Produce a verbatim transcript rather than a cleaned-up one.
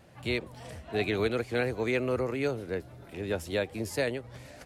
que desde que el gobierno regional es el gobierno de Los Ríos, desde hace ya quince años,